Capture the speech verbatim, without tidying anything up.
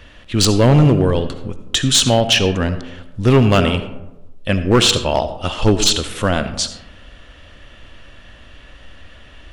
He was alone in the world with two small children, little money, and worst of all, a host of friends.